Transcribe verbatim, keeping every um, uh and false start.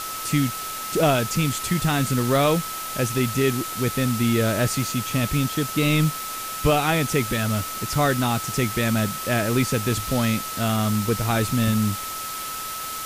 two uh, teams two times in a row, as they did within the uh, S E C championship game. But I'm going to take Bama. It's hard not to take Bama, at, at least at this point, um, with the Heisman